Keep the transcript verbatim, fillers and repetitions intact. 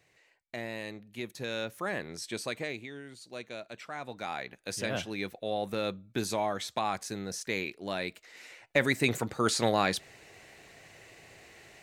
and give to friends. Just like, hey, here's like a, a travel guide, essentially, yeah. of all the bizarre spots in the state. Like everything from personalized